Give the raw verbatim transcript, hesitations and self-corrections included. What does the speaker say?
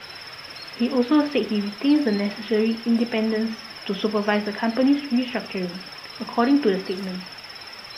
He also said he retains the necessary independence to supervise the company's restructuring, according to the statement.